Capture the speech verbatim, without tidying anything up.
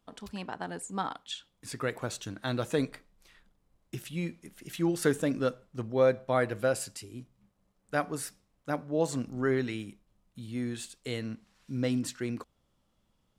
not talking about that as much? It's a great question. And I think if you if, if you also think that the word biodiversity, that was that wasn't really used in mainstream